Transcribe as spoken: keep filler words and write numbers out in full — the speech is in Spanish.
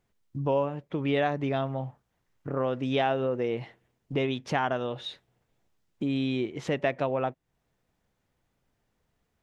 vos estuvieras, digamos, rodeado de, de bichardos y se te acabó la